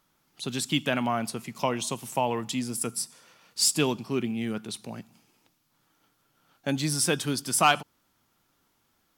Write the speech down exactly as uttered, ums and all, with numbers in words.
So just keep that in mind. So if you call yourself a follower of Jesus, that's still including you at this point. And Jesus said to his disciples,